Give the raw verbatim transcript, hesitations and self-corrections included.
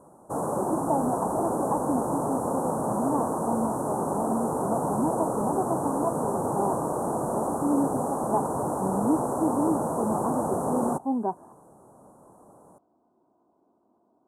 が